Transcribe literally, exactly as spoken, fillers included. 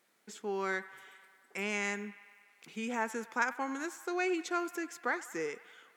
for, and he has his platform, and this is the way he chose to express it.